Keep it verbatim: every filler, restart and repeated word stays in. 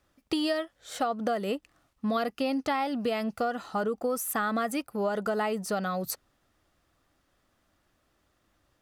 Tier शब्दले mercantile ब्याङ्करहरूको सामाजिक वर्गलाई जनाउँछ।